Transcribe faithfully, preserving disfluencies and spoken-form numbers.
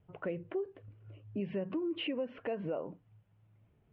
капкой пот и задумчиво сказал: